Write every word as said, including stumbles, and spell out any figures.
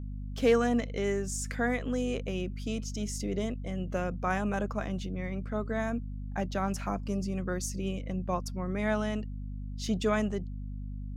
Kaylin is currently a P H D student in the Biomedical Engineering program at Johns Hopkins University in Baltimore, Maryland. She joined the